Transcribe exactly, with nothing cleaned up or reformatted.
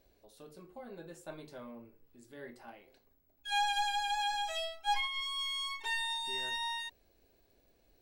So it's important that this semitone is very tight. Here.